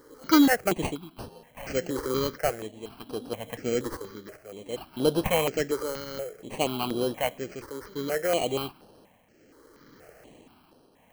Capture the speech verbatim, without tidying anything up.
Koniec na to z jakimiś ulotkami tylko trochę technologicznie zbudowane, tak? Medyka dlatego, że sam mam z rękawy coś wspólnego, a